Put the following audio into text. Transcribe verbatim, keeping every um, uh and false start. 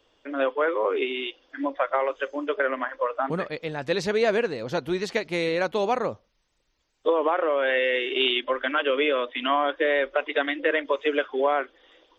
de juego y hemos sacado los tres puntos, que era lo más importante. Bueno, en la tele se veía verde, o sea, tú dices que, que era todo barro. Todo barro, eh, y porque no ha llovido, si no es que prácticamente era imposible jugar.